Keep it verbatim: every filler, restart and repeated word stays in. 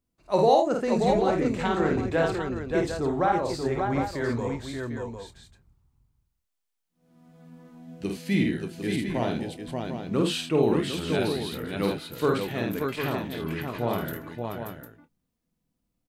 Of all the things you might encounter in the desert, it's the rattlesnake we fear most. The fear is primal. No stories are necessary. No first-hand account are required.